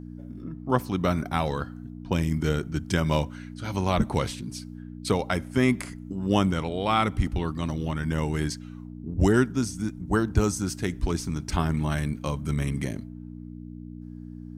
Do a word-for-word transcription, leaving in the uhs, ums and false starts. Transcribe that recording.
roughly about an hour playing the, the demo. So I have a lot of questions. So I think one that a lot of people are going to want to know is, where does this, where does this take place in the timeline of the main game?